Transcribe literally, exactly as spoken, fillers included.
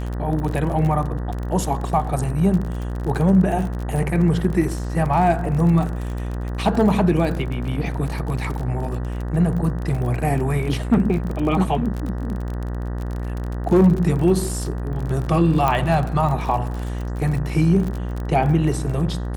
او تقريبا اول مره اصعق صعقه زي دي. وكمان بقى انا كان مشكلتي الاساسيه معاها ان هم حتى هم لحد دلوقتي بي- بيحكوا يضحكوا يضحكوا في الموضوع ده، ان انا كنت موريها الويل الله يرحمه. كنت بص بطلع عينها بمعنى الحرف. كانت هي تعمل لي السندوتش